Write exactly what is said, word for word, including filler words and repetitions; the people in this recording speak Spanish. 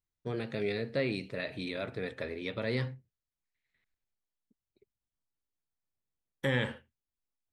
una camioneta y, tra- y llevarte mercadería para allá. Ah,